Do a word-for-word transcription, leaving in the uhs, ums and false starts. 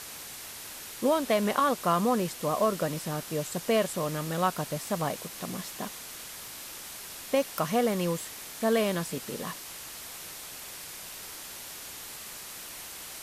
Luonteemme alkaa monistua organisaatiossa persoonamme lakatessa vaikuttamasta. Pekka Helenius ja Leena Sipilä.